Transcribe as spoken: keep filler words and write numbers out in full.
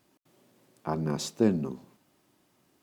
ανασθένω.